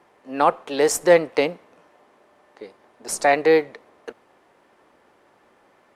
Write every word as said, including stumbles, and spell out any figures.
not less than ten. Okay. The standard